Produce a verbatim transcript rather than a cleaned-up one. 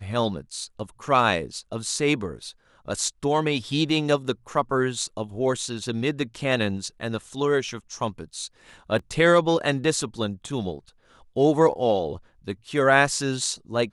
helmets, of cries, of sabers, a stormy heating of the cruppers of horses amid the cannons and the flourish of trumpets, a terrible and disciplined tumult. Over all, the cuirasses, like